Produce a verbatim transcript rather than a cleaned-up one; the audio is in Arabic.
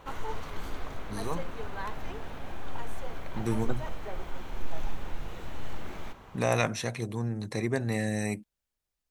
بالظبط. دهون. لا لا مش اكل دهون تقريبا.